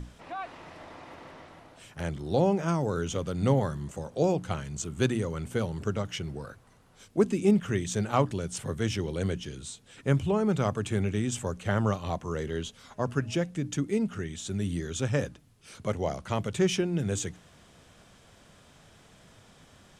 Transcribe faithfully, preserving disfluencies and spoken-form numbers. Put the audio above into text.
And long hours are the norm for all kinds of video and film production work. With the increase in outlets for visual images, employment opportunities for camera operators are projected to increase in the years ahead. But while competition in this